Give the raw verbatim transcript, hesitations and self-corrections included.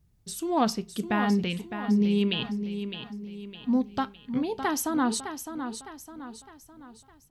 suosikkibändin nimi. nimi. Mutta mitä sana